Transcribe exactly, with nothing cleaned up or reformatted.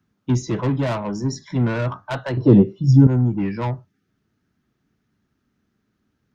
Et ses regards escrimeurs attaquaient les physionomies des gens.